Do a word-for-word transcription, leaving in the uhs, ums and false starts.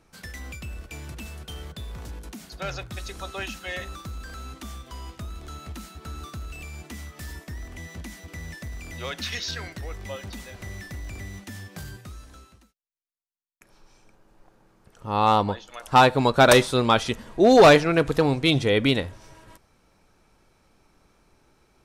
Speră să câștig pe doisprezece. Eu ce și un bot pe altcineva. A, mă, hai că măcar aici sunt mașini. U, aici nu ne putem împinge, e bine.